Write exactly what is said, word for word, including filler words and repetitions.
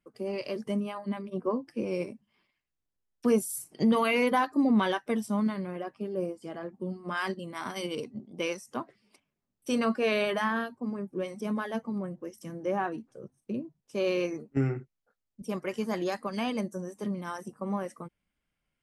que él tenía un amigo que pues no era como mala persona, no era que le deseara algún mal ni nada de, de esto, sino que era como influencia mala como en cuestión de hábitos, ¿sí? Que Mm, siempre que salía con él, entonces terminaba así como descontrolado.